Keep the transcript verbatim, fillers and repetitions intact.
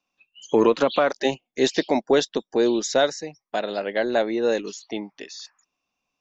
Por otra parte, este compuesto puede usarse para alargar la vida de los tintes.